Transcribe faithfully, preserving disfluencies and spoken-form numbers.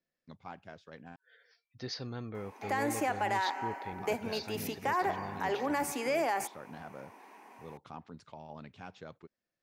a podcast right now. Instancia para desmitificar algunas ideas. Starting to have a little conference call and a catch up with